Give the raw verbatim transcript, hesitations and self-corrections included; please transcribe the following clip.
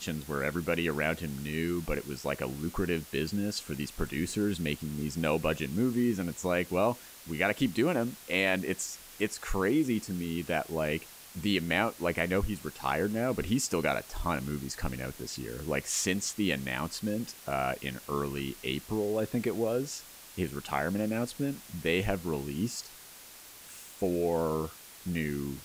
where everybody around him knew, but it was like a lucrative business for these producers making these no-budget movies, and it's like, well, we got to keep doing them. And it's it's crazy to me that, like, the amount, like, I know he's retired now, but he's still got a ton of movies coming out this year. Like, since the announcement uh, in early April, I think it was, his retirement announcement, they have released four new